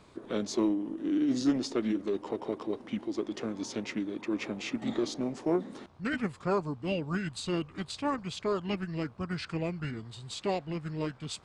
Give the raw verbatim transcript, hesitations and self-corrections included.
And so it is in the study of the Kwakwaka'wakw peoples at the turn of the century that Georgetown should be best known for. Native carver Bill Reed said, "It's time to start living like British Columbians and stop living like displaced